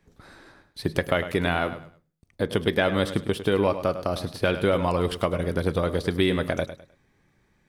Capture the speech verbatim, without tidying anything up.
sitten kaikki nämä, että sun pitää myöskin pystyä luottaa taas, että siellä työmaalla on yksi kaveri, ketä sitten oikeasti viime kädet